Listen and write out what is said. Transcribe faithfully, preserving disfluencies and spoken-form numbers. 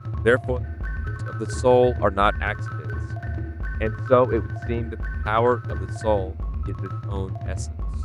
Therefore, of the soul are not accidents, and so it would seem that the power of the soul is its own essence.